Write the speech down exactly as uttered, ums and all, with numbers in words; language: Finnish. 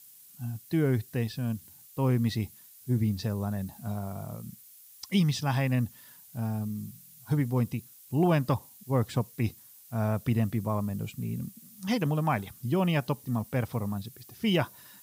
työyhteisöön toimisi hyvin sellainen ää, ihmisläheinen ää, hyvinvointiluento, workshoppi, ää, pidempi valmennus, niin heitä mulle mailia. joni at optimal performance piste fi ja